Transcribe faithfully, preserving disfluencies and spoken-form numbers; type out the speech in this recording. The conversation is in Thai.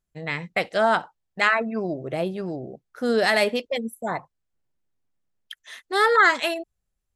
นะแต่ก็ได้อยู่ได้อยู่คืออะไรที่เป็นสัตว์น่ารักเอง